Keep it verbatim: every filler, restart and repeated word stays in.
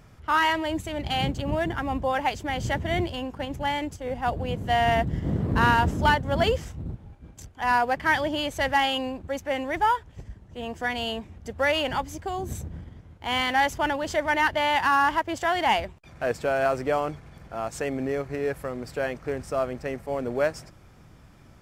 Hi, I'm Lindsay Anne Jimwood. I'm on board H M A S Shepparton in Queensland to help with the uh, flood relief. Uh, we're currently here surveying Brisbane River, looking for any debris and obstacles. And I just want to wish everyone out there uh, Happy Australia Day. Hey Australia, how's it going? Uh, Seaman Neil here from Australian Clearance Diving Team four in the West.